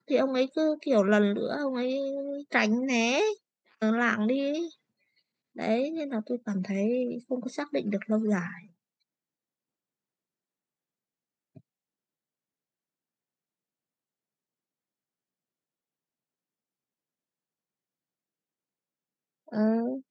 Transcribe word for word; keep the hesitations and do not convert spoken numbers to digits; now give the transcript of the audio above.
Thì ông ấy cứ kiểu lần nữa ông ấy tránh né ờ, lảng đi. Đấy nên là tôi cảm thấy không có xác định được lâu dài. Ờ,